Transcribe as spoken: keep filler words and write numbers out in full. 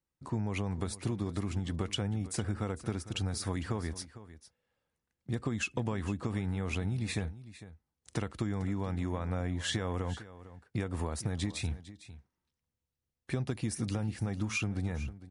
może on bez trudu odróżnić baczenie i cechy charakterystyczne swoich owiec. Jako iż obaj wujkowie nie ożenili się, traktują Yuan Yuana i Xiaorong jak własne dzieci. Piątek jest dla nich najdłuższym dniem.